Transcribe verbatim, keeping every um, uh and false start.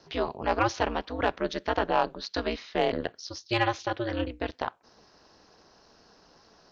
esempio, una grossa armatura progettata da Gustave Eiffel sostiene la Statua della Libertà.